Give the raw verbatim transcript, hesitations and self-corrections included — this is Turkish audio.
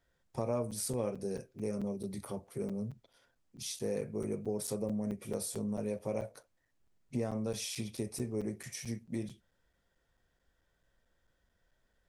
Para avcısı vardı Leonardo DiCaprio'nun. İşte böyle borsada manipülasyonlar yaparak bir anda şirketi böyle küçücük bir